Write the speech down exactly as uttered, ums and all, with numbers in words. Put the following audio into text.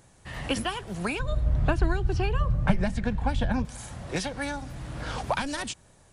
Is that real? That's a real potato? I, that's a good question. I don't, is it real? Well, I'm not sure.